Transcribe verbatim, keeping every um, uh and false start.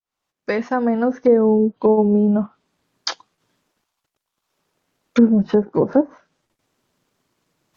Pesa menos que un comino. Pues muchas cosas.